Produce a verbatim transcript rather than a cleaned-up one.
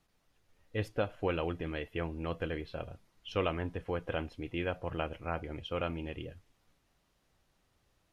Esta fue la última edición no televisada, solamente fue transmitida por la radioemisora Minería.